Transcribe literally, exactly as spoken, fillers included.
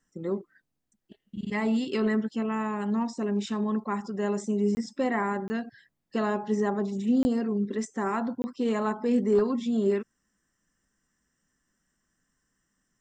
entendeu? E aí eu lembro que ela, nossa, ela me chamou no quarto dela assim desesperada, porque ela precisava de dinheiro emprestado, porque ela perdeu o dinheiro.